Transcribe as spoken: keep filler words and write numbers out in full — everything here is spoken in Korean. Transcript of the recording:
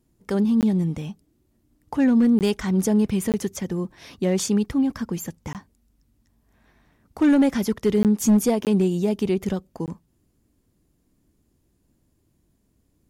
가까운 행위였는데 콜롬은 내 감정의 배설조차도 열심히 통역하고 있었다. 콜롬의 가족들은 진지하게 내 이야기를 들었고